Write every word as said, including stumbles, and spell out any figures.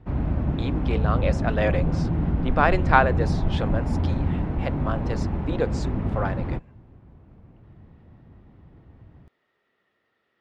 Ihm gelang es allerdings, die beiden Teile des Schimanski-Hetmanates wieder zu vereinigen.